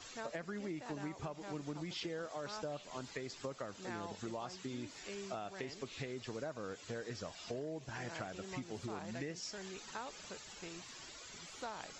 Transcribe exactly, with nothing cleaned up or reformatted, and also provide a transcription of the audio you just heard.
Now, every week when we pub- when, when we share our stuff on Facebook, our now, you know, the Brulosophy uh, Facebook page or whatever, there is a whole diatribe of people who are mis- turn the output space to the side.